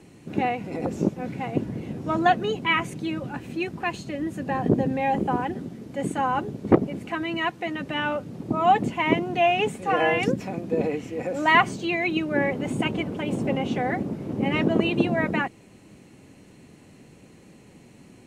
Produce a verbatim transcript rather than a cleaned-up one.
Okay. Yes. Okay. Well, let me ask you a few questions about the Marathon des Sables. It's coming up in about, oh, ten days time. Yes, ten days, yes. Last year you were the second place finisher, and I believe you were about